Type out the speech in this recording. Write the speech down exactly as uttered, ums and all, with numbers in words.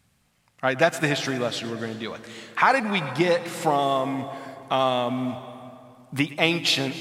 All right, that's the history lesson we're going to deal with. How did we get from um, the ancient